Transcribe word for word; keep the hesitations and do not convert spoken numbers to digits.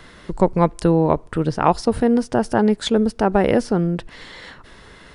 Gucken, ob du, ob du das auch so findest, dass da nichts Schlimmes dabei ist und